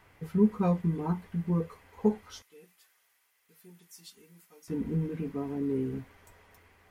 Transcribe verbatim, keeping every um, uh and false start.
Der Flughafen Magdeburg-Cochstedt befindet sich ebenfalls in unmittelbarer Nähe.